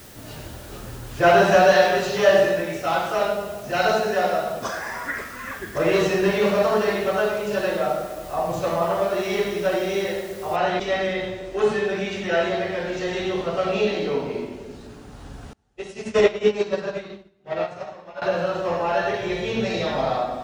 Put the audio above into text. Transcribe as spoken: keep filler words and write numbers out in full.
ज्यादा से ज्यादा एवरेज क्या है जिंदगी साठ साल, ज्यादा से ज्यादा, और ये जिंदगी खत्म हो जाएगी, पता भी नहीं चलेगा। आप मुसलमानों का तो ये चीज़ ये हमारे ये उस जिंदगी की तैयारी हमें करनी चाहिए जो खत्म ही नहीं होगी। इस चीज के लिए मौलाना साहब हमारे यकीन नहीं है हमारा